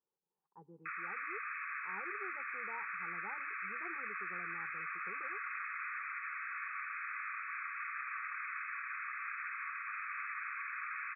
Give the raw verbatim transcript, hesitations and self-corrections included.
ಅದೇ ರೀತಿಯಾಗಿ ಆಯುರ್ವೇದ ಕೂಡ ಹಲವಾರು ಗಿಡಮೂಲಿಕೆಗಳನ್ನು ಬಳಸಿಕೊಂಡು